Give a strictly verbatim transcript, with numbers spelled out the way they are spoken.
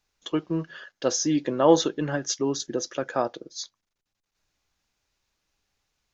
Drücken, dass sie genauso inhaltslos wie das Plakat ist.